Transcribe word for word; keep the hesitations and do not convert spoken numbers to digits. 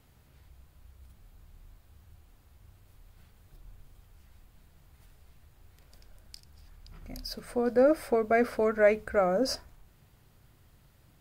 Okay, so for the four by four right cross,